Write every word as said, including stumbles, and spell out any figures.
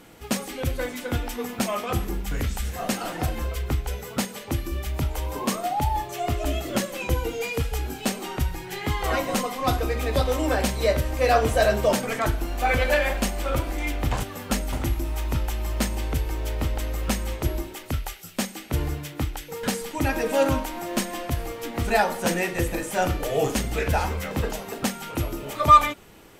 Toată lumea știe că era un seară în top. La revedere! Saluti! Spune adevărul, vreau să ne destresăm. O, super! Da!